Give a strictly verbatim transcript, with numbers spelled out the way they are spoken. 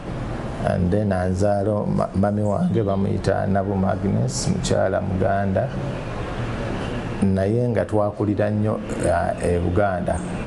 and then anzaalo mami wange bamuyita Nabu Agnes mukyala Muganda naye nga twakulira nnyo e Buganda.